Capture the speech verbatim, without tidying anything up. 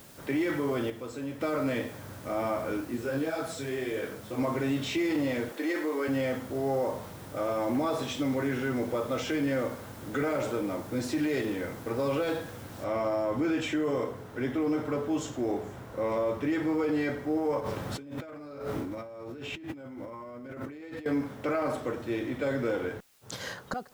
Требований по санитарной э, изоляции, самоограничениях, требования по э, масочному режиму по отношению к гражданам, к населению, продолжать э, выдачу электронных пропусков, э, требования по санитарно-защитным э, мероприятиям в транспорте и так далее.